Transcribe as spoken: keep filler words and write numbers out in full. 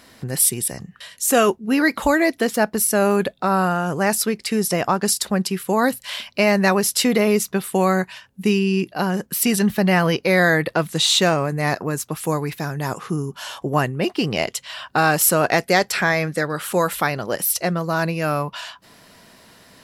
this season. So we recorded this episode uh, last week, Tuesday, August twenty-fourth, and that was two days before the uh, season finale aired of the show, and that was before we found out who won making it. Uh, so at that time, there were four finalists, and Melanio